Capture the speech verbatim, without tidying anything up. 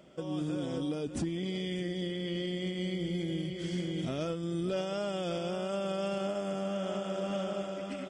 التي ألا